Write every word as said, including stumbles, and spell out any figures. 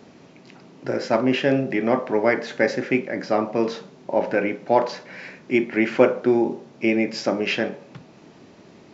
The submission did not provide specific examples of the reports it referred to in its submission.